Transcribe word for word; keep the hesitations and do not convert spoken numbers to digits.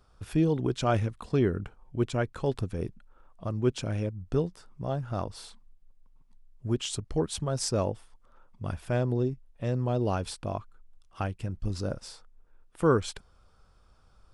The field which I have cleared, which I cultivate, on which I have built my house, which supports myself, my family, and my livestock, I can possess. First,